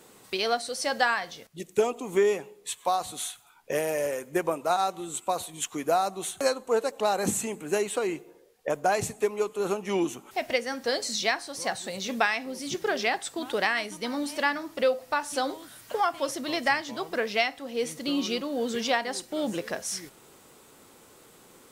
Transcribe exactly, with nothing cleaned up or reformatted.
pela sociedade. De tanto ver espaços é, debandados, espaços descuidados. A ideia do projeto é clara, é simples, é isso aí. É dar esse termo de autorização de uso. Representantes de associações de bairros e de projetos culturais demonstraram preocupação com a possibilidade do projeto restringir o uso de áreas públicas.